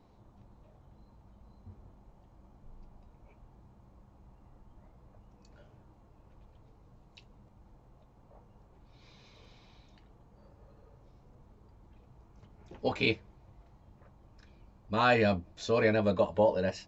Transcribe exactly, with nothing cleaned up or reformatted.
Okay. My, I'm sorry I never got a bottle of this.